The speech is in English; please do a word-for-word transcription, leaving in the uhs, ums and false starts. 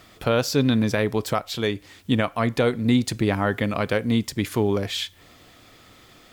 person and is able to actually, you know, I don't need to be arrogant. I don't need to be foolish.